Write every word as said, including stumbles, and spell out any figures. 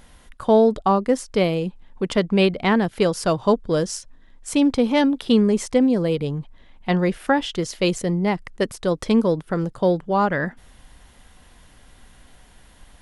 cold August day, which had made Anna feel so hopeless, seemed to him keenly stimulating, and refreshed his face and neck that still tingled from the cold water.